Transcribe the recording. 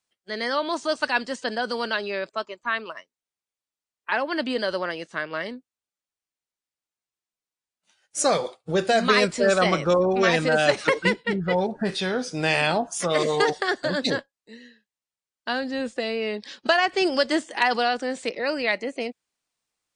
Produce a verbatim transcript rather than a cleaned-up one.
And it almost looks like I'm just another one on your fucking timeline. I don't want to be another one on your timeline. So, with that My being said, I'm going to go My and uh, delete these old pictures now. So, thank you. I'm just saying. But I think what this, I, what I was going to say earlier, at this same